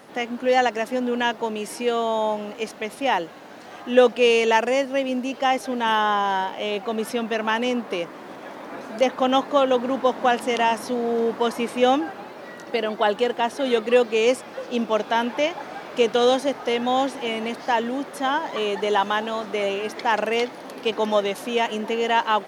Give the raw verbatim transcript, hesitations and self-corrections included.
Está incluida la creación de una comisión especial. Lo que la red reivindica es una eh, comisión permanente. Desconozco los grupos cuál será su posición, pero en cualquier caso yo creo que es importante que todos estemos en esta lucha eh, de la mano de esta red que, como decía, integra a